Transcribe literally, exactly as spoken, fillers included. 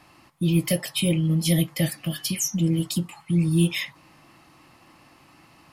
Il est actuellement directeur sportif de l'équipe Villiers.